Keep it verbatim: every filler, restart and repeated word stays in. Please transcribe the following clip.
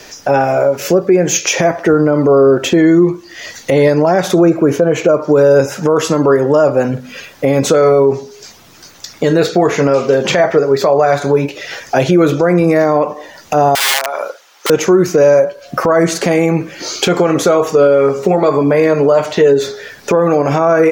uh, Philippians chapter number two. And last week we finished up with verse number eleven. And so in this portion of the chapter that we saw last week, uh, he was bringing out uh, the truth that Christ came, took on himself the form of a man, left his throne on high,